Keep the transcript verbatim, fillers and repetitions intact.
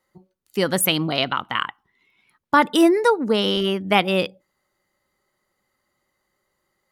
feel the same way about that. But in the way that it